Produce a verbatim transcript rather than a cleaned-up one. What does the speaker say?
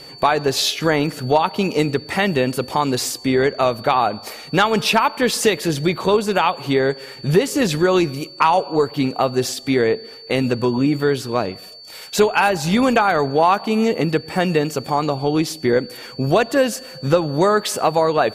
by the strength, walking in dependence upon the Spirit of God. Now in chapter six, as we close it out here, this is really the outworking of the Spirit in the believer's life. So as you and I are walking in dependence upon the Holy Spirit, what does the works of our life,